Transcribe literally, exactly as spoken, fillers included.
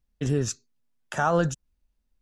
his college